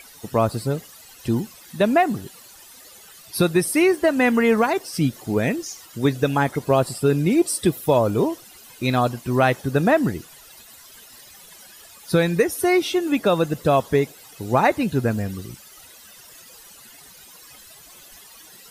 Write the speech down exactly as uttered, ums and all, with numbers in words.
processor to the memory. So this is the memory write sequence which the microprocessor needs to follow in order to write to the memory. So in this session we cover the topic writing to the memory.